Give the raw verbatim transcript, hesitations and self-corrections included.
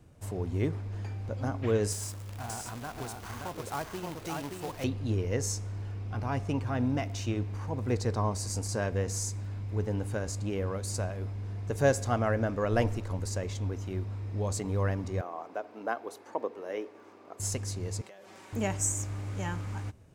For you, but that was uh, and that was probably I've been dean for eight years, and I think I met you probably at diocesan service within the first year or so. The first time I remember a lengthy conversation with you was in your M D R, and that, and that was probably about six years ago. Yes, yeah.